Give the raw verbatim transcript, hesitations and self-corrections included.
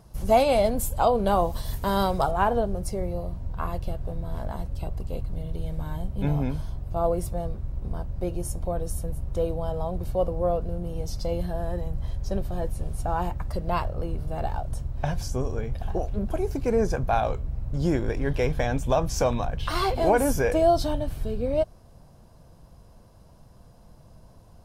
Vans, oh no. Um, a lot of the material I kept in mind. I kept the gay community in mind. You know, mm-hmm. I've always been my biggest supporter since day one, long before the world knew me as J Hud and Jennifer Hudson. So I, I could not leave that out. Absolutely. Yeah. Well, what do you think it is about you that your gay fans love so much? I am what is it? Still trying to figure it